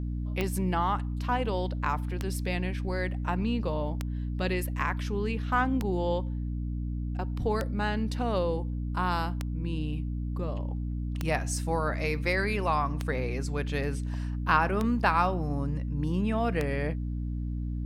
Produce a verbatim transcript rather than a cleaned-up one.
is not titled after the Spanish word amigo, but is actually Hangul, a portmanteau, amigo. Yes, for a very long phrase, which is arum daun minyorer